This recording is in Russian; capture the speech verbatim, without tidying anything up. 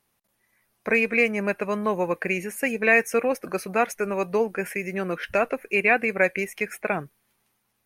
Проявлением этого нового кризиса является рост государственного долга Соединенных Штатов и ряда европейских стран.